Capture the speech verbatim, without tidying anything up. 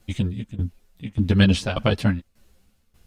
You can you can you can diminish that by turning.